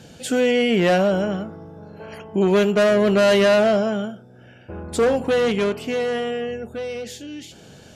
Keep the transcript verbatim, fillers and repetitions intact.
追呀，无问到哪呀，总会有天会实现。